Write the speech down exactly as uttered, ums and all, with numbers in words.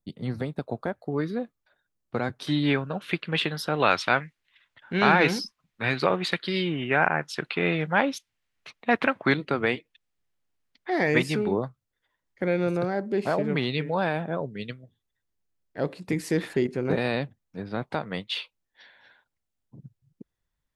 inventa qualquer coisa para que eu não fique mexendo no celular, sabe? Ah, Uhum. es- resolve isso aqui, ah, não sei o quê, mas é tranquilo também, É, bem de isso, boa. querendo ou não, é É o besteira, porque mínimo, é, é o mínimo. é o que tem que ser feito, né? É, exatamente.